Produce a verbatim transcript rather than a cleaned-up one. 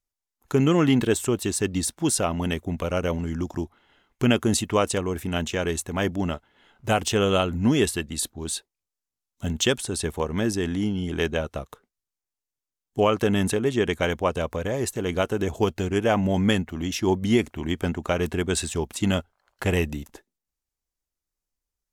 Când unul dintre soți este dispus să amâne cumpărarea unui lucru până când situația lor financiară este mai bună, dar celălalt nu este dispus, încep să se formeze liniile de atac. O altă neînțelegere care poate apărea este legată de hotărârea momentului și obiectului pentru care trebuie să se obțină credit.